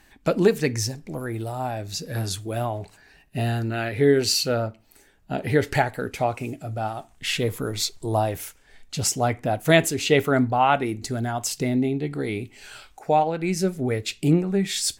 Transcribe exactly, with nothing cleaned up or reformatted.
but lived exemplary lives as well. And uh, here's uh, uh, here's Packer talking about Schaeffer's life just like that. Francis Schaeffer embodied to an outstanding degree qualities of which English